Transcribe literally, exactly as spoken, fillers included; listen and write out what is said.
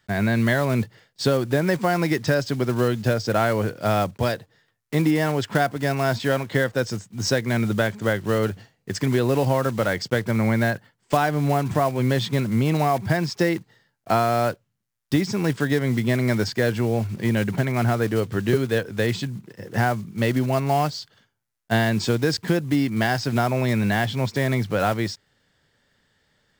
And then Maryland. So then they finally get tested with a road test at Iowa. Uh, but Indiana was crap again last year. I don't care if that's a, the second end of the back-to-back road. It's going to be a little harder, but I expect them to win that. Five and one, probably Michigan. Meanwhile, Penn State, uh, decently forgiving beginning of the schedule. You know, depending on how they do at Purdue, they, they should have maybe one loss. And so this could be massive, not only in the national standings, but obviously